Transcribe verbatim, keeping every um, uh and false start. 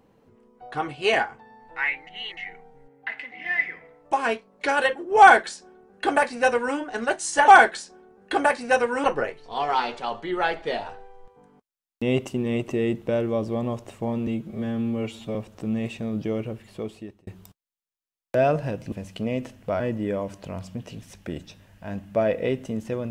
Come here. I need you. I can hear you. By God, it works! Come back to the other room and let's celebrate. Come back to the other room. Celebrate. All right, I'll be right there. In eighteen eighty-eight, Bell was one of the founding members of the National Geographic Society. Bell had been fascinated by the idea of transmitting speech, and by eighteen seventy